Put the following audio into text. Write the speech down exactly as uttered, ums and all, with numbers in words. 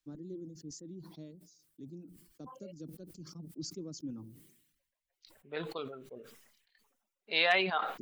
हमारे लिए बेनिफिशियरी है, लेकिन तब तक जब तक कि हम उसके वश में ना हो। बिल्कुल बिल्कुल एआई हाँ